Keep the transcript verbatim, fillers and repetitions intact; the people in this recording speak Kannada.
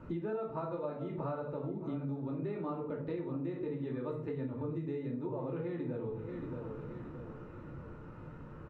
ಇದರ ಭಾಗವಾಗಿ ಭಾರತವು ಇಂದು ಒಂದೇ ಮಾರುಕಟ್ಟೆ ಒಂದೇ ತೆರಿಗೆ ವ್ಯವಸ್ಥೆಯನ್ನು ಹೊಂದಿದೆ ಎಂದು ಅವರು ಹೇಳಿದರು.